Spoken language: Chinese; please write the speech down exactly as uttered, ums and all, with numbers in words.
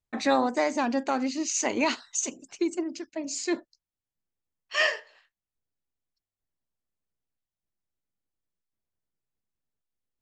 之后我在想，这到底是谁呀、谁推荐的这本书？